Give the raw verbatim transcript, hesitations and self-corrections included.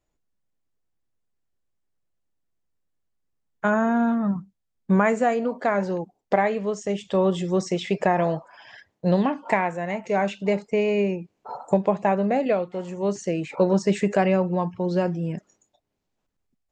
Ah, mas aí no caso, para ir vocês todos, vocês ficaram numa casa, né? Que eu acho que deve ter comportado melhor todos vocês. Ou vocês ficaram em alguma pousadinha?